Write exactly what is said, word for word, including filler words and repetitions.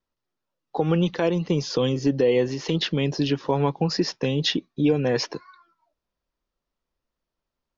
Comunicar intenções, ideias e sentimentos de forma consistente e honesta.